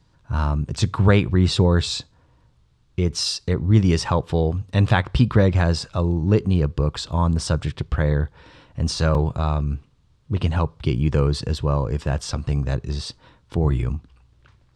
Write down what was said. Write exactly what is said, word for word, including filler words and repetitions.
Um, it's a great resource. It's it really is helpful. In fact, Pete Greig has a litany of books on the subject of prayer, and so um, we can help get you those as well if that's something that is for you.